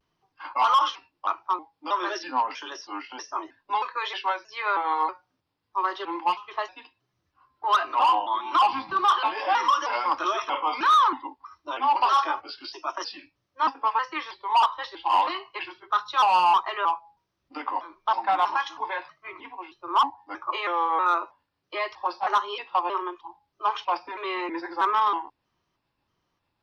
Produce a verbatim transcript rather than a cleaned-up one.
Oh non, je... ah, non mais vas-y, non, je te laisse, je te laisse terminer. Donc euh, j'ai choisi, euh, on va dire une branche plus facile. Ouais, non, non, non, justement, la branche. Non, non, non, parce que, parce que c'est pas facile. Non, c'est pas facile, justement. Après, j'ai changé et je suis partie en L E un. D'accord. Parce qu'à la fac, je pouvais être plus libre, justement. D'accord. Et, euh, et être salarié et travailler en même temps. Donc, je passais mes, mes examens